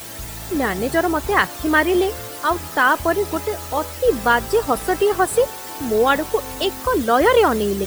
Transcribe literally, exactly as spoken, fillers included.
Manager मते आखि मारिले आउ तापरे गोटे अति बाजे हसटी हसी मो आड़ को एक लय रे अनेइले।